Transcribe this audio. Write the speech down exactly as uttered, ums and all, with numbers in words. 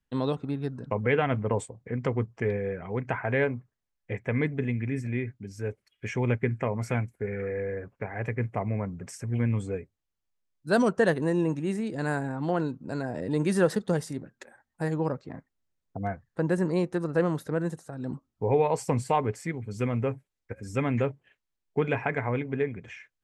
الموضوع كبير جدا. طب بعيد عن الدراسة، انت كنت او انت حاليا اهتميت بالانجليزي ليه بالذات في شغلك انت، او مثلا في في حياتك انت عموما بتستفيد منه ازاي؟ زي ما قلت لك ان الانجليزي، انا عموما انا الانجليزي لو سبته هيسيبك، هيجرك يعني. تمام. فانت لازم ايه تفضل دايما مستمر ان انت تتعلمه. وهو اصلا صعب تسيبه في الزمن ده. ده في الزمن ده كل حاجة حواليك بالانجلش.